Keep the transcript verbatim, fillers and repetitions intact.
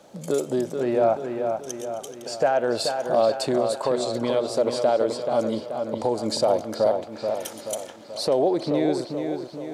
The, the, the, uh, the uh, stators, uh, too, of course, there's going to be another set of stators on the opposing side, correct? So what we can use